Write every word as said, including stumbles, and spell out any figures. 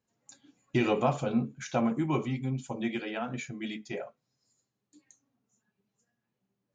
Ihre Waffen stammen überwiegend vom nigerianischen Militär.